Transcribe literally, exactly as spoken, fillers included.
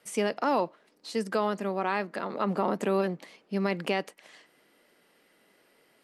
see like, oh, she's going through what I've gone, I'm going through, and you might get